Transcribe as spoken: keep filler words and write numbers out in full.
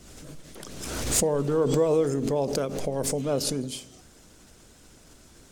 for dear brother who brought that powerful message.